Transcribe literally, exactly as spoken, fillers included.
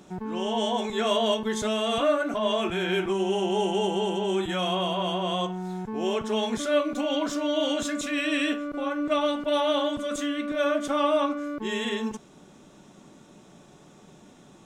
荣耀归神，哈利路亚！我众圣徒属兴起，环绕宝座齐歌唱，因